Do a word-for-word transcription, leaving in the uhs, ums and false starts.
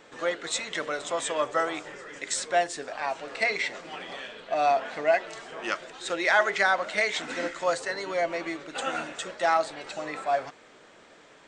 Great procedure, but it's also a very expensive application. Uh, correct? Yeah. So the average application is going to cost anywhere maybe between two thousand and twenty-five hundred.